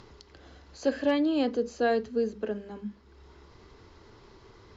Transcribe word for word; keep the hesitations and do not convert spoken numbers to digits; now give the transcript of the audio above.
сохрани этот сайт в избранном